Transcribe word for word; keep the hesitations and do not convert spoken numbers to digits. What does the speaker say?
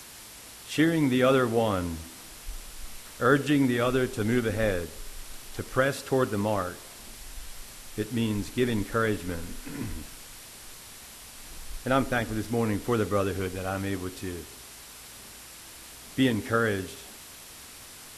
cheering the other one, urging the other to move ahead, to press toward the mark. It means give encouragement. And I'm thankful this morning for the brotherhood that I'm able to be encouraged